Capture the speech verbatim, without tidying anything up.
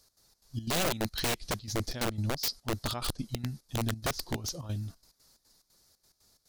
Lenin prägte diesen Terminus und brachte ihn in den Diskurs ein.